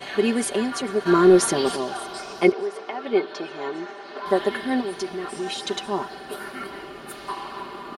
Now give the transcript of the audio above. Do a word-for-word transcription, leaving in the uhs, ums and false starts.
but he was answered with monosyllables, and it was evident to him that the colonel did not wish to talk.